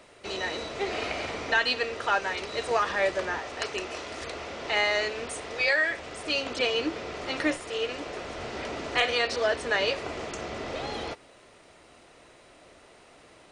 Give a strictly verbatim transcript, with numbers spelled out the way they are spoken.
Not even cloud nine. It's a lot higher than that, I think. And we're seeing Jane and Christine and Angela tonight.